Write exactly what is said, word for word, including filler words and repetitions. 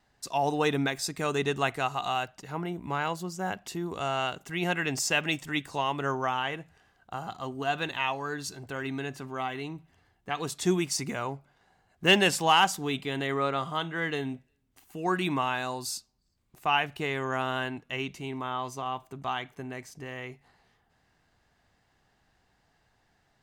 all the way to Mexico. They did like a, uh, how many miles was that? Two, uh, three hundred seventy-three kilometer ride, uh, eleven hours and thirty minutes of riding. That was two weeks ago. Then this last weekend, they rode one hundred forty miles, five K run, eighteen miles off the bike the next day.